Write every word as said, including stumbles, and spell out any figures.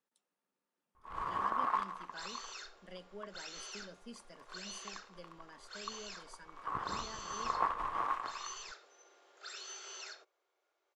La nave principal recuerda el estilo cisterciense del monasterio de Santa María de